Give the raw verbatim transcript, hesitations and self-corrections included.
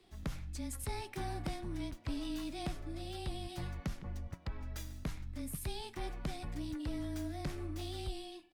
Just cycle them repeatedly. The secret between you and me.